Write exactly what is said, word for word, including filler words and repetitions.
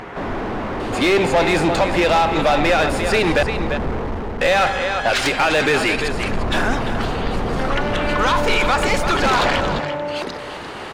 Auf jeden von diesen Top-Piraten waren mehr als zehn Be Er hat sie alle besiegt. Hä? Ruffy, was isst du da?